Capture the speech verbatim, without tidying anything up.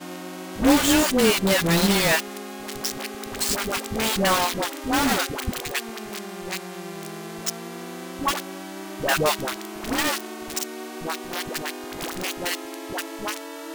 Bonjour et bienvenue. D'abord,